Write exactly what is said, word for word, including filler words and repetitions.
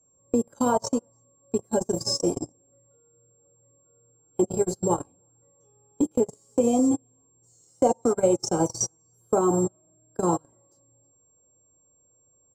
Because he, because of sin. And here's why. Because sin separates us from God.